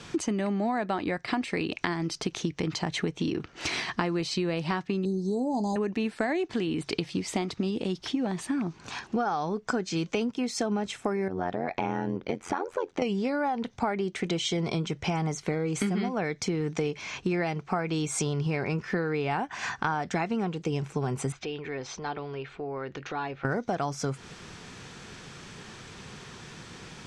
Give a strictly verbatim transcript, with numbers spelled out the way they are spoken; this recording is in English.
to know more about your country and to keep in touch with you. I wish you a happy new year, and I would be very pleased if you sent me a Q S L. Well, Koji, thank you so much for your letter, and it sounds like the year-end party tradition in Japan is very similar mm-hmm. to the year-end party scene here in Korea. Uh, driving under the influence is dangerous not only for the driver, but also